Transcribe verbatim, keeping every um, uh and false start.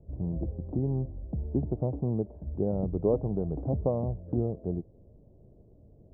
Disziplinen sich befassen mit der Bedeutung der Metapher für Religion.